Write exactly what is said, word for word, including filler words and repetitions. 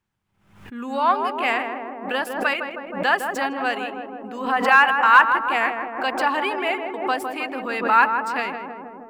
लुओंगकेँ बृहस्पति दस जनवरी दू हजार आठ केँ कचहरीमे उपस्थित होयबाक छै।